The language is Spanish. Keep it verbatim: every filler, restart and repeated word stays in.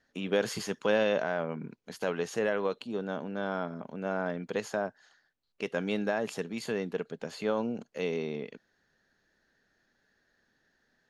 y ver si se puede am, establecer algo aquí, una, una, una empresa que también da el servicio de interpretación, eh,